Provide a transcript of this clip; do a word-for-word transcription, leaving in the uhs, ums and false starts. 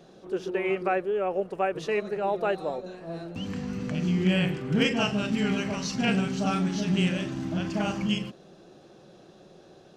Tussen de een, rond de vijfenzeventig altijd wel. En u eh, weet dat natuurlijk als kenners, dames en heren, het gaat niet